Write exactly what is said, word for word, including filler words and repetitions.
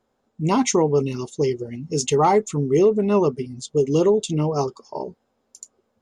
Natural vanilla flavoring is derived from real vanilla beans with little to no alcohol.